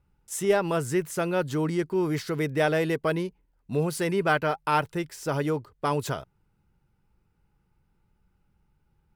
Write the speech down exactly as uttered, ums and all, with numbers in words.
सिया मस्जिदसँग जोडिएको विश्वविद्यालयले पनि मोहसेनीबाट आर्थिक सहयोग पाउँछ।